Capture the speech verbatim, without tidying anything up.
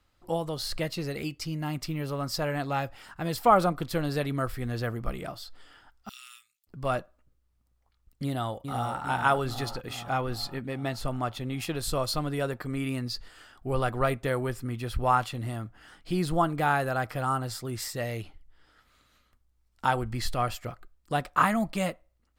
all those sketches at eighteen, nineteen years old on Saturday Night Live. I mean, as far as I'm concerned, there's Eddie Murphy and there's everybody else. Uh, but, you know, you know uh, I, I was just, I was, it, it meant so much. And you should have saw some of the other comedians were like right there with me just watching him. He's one guy that I could honestly say I would be starstruck. Like, I don't get,